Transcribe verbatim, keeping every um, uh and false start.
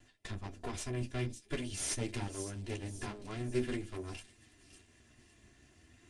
Cafodd gwasanaethau brys eu galw yn dilyn damwain ddifrifol ar